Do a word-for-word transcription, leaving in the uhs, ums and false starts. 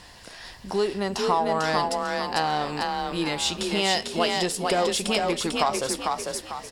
gluten intolerant, gluten intolerant um, um, you know, she can't, you know, she can't like just like, go, just she can't go, do food processed.